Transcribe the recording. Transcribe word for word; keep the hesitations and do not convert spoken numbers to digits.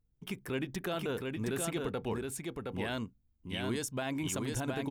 credit card നിരസിക്കപ്പെട്ടപ്പോൾ നിരസിക്കപ്പെട്ടപ്പോൾ ഞാൻ U S banking സംവിധാനത്തെ